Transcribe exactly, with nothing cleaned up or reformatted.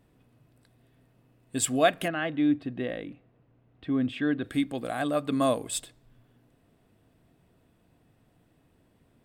is what can I do today to ensure the people that I love the most